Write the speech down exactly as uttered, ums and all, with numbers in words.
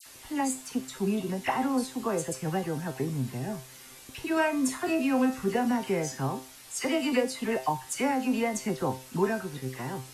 플라스틱 종이류는 따로 수거해서 재활용하고 있는데요. 필요한 처리 비용을 부담하게 해서 쓰레기 배출을 억제하기 위한 제도, 뭐라고 부를까요?